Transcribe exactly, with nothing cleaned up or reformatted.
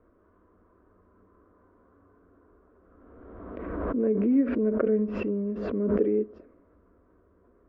Нагиев на карантине смотреть.